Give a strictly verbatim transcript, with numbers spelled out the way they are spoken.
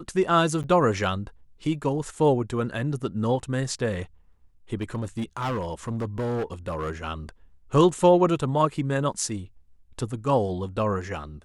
To the eyes of Dorajand, he goeth forward to an end that naught may stay. He becometh the arrow from the bow of Dorajand, hurled forward at a mark he may not see, to the goal of Dorajand.